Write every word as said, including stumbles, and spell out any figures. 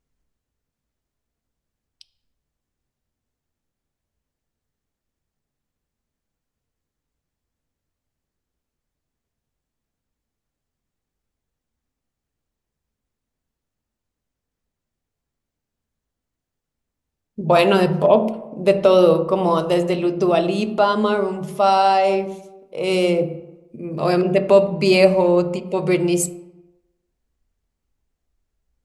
Bueno, de pop, de todo, como desde Lu- Dua Lipa, Maroon cinco, eh, obviamente pop viejo, tipo Britney